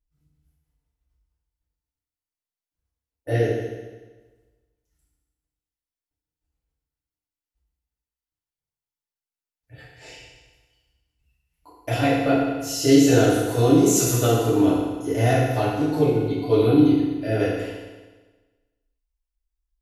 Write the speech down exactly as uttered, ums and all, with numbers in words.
Evet. E, hay bak şey senaryosu, koloniyi sıfırdan kurma. Eğer farklı koloni, koloni evet.